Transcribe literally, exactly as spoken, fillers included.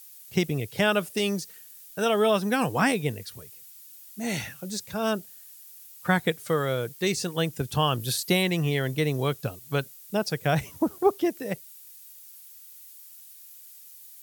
keeping account of things. And then I realized I'm going away again next week. Man, I just can't crack it for a decent length of time, just standing here and getting work done. But that's okay. We'll get there.